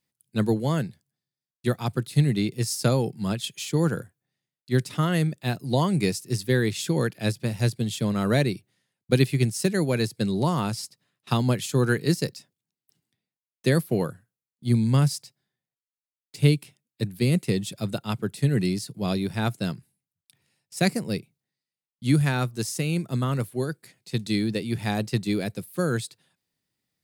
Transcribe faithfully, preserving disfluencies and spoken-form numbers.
Number one, your opportunity is so much shorter. Your time at longest is very short, as has been shown already. But if you consider what has been lost, how much shorter is it? Therefore, you must take advantage of the opportunities while you have them. Secondly, you have the same amount of work to do that you had to do at the first,